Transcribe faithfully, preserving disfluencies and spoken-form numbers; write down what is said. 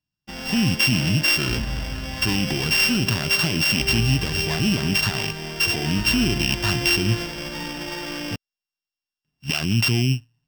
地纪于此，中国四大菜系之一的淮扬菜从这里诞生。扬州